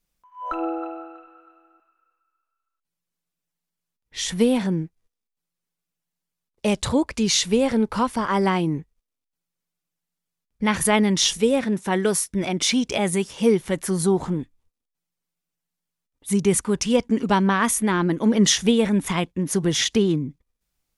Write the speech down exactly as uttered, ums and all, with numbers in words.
Schweren. Er trug die schweren Koffer allein. Nach seinen schweren Verlusten entschied er sich, Hilfe zu suchen. Sie diskutierten über Maßnahmen, um in schweren Zeiten zu bestehen.